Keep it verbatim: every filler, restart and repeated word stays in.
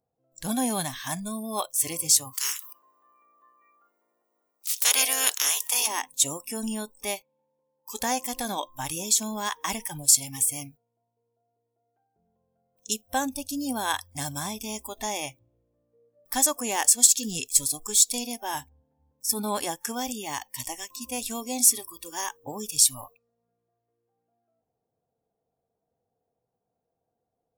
どのような反応をするでしょうか。聞かれる相手や状況によって答え方のバリエーションはあるかもしれません。一般的には名前で答え、家族や組織に所属していれば、その役割や肩書きで表現することが多いでしょう。